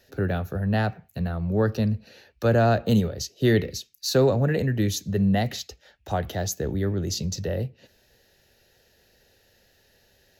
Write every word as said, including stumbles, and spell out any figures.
put her down for her nap, and now I'm working. But uh, anyways, here it is. So I wanted to introduce the next podcast that we are releasing today.